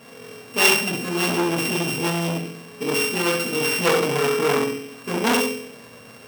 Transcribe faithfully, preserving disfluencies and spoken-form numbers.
Thank you for reading the King's Lane, the spirits of the short and